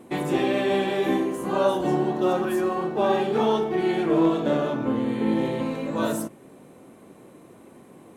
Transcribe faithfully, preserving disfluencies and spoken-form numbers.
День хвалу Твою поет природа, мы